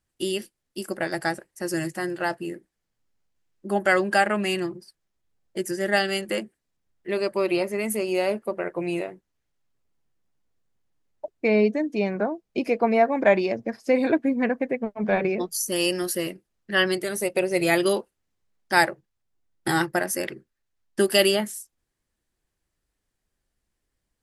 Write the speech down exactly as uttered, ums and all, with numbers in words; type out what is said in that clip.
ir y comprar la casa. O sea, eso no es tan rápido. Comprar un carro menos. Entonces realmente lo que podría hacer enseguida es comprar comida. Ok, te entiendo. ¿Y qué comida comprarías? ¿Qué sería lo primero que te comprarías? No sé, no sé. Realmente no sé, pero sería algo caro, nada más para hacerlo. ¿Tú qué harías?